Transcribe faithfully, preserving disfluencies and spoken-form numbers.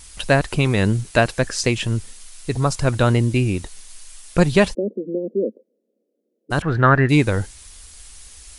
that came in, that vexation, it must have done indeed. But yet that was not it. That was not it either.